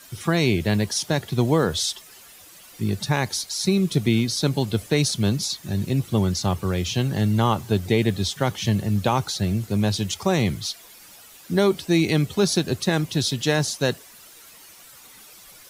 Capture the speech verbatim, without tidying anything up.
afraid and expect the worst. The attacks seem to be simple defacements, an influence operation, and not the data destruction and doxing the message claims. Note the implicit attempt to suggest that